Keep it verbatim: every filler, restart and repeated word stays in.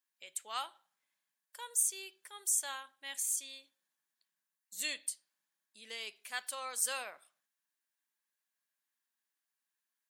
Et toi? Comme ci, comme ça, merci. Zut! Il est quatorze heures.